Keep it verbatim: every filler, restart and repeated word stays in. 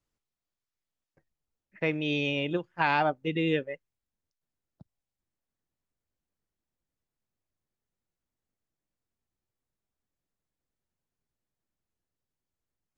เคยมีลูกค้าแบบดื้อๆไหม